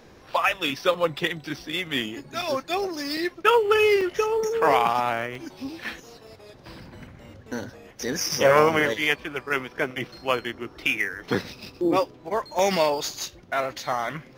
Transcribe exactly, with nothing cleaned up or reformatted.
Finally, someone came to see me. No, don't leave. Don't leave. Don't leave. Cry. Huh. See, this is yeah, when we get to the room, it's gonna be flooded with tears. Well, we're almost out of time.